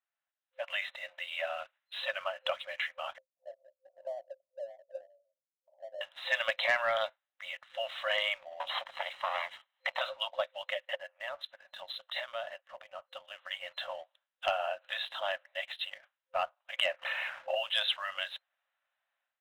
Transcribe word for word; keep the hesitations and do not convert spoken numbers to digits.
at least in the uh, cinema and documentary market. And cinema camera, be it full frame or thirty-five, it doesn't look like we'll get an announcement until September, and probably not delivery until uh, this time next year. But again, all just rumors.